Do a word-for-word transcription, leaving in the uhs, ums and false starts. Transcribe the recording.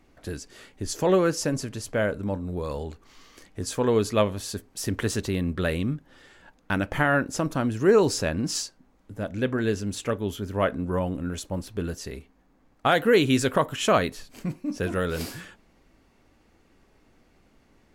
His followers' sense of despair at the modern world, his followers' love of simplicity and blame, an apparent, sometimes real sense that liberalism struggles with right and wrong and responsibility. I agree, he's a crock of shite, says Roland.